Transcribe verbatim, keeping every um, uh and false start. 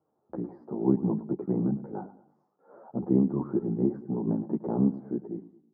Kriegst du ruhigen und bequemen Platz, an dem du für die nächsten Momente ganz für dich